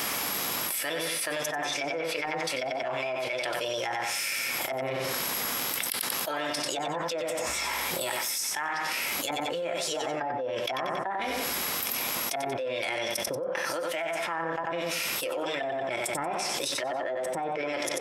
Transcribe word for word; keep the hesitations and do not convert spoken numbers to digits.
fünf, fünfundzwanzig Level vielleicht, vielleicht auch mehr, vielleicht auch weniger. Ähm, und ihr habt jetzt, ja, Start, ihr habt hier einmal den Gas-Button, dann den ähm, Zurück-Rückwärts-Fahren-Button, hier oben läuft eine Zeit, ich glaube, Zeitlimit ist